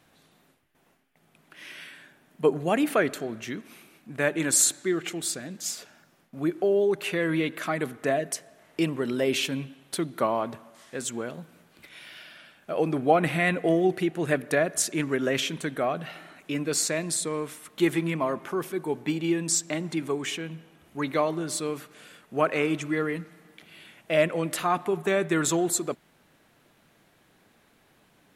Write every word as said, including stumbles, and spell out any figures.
But what if I told you that in a spiritual sense, we all carry a kind of debt in relation to God as well? On the one hand, all people have debts in relation to God, in the sense of giving Him our perfect obedience and devotion, regardless of what age we are in. And on top of that, there's also the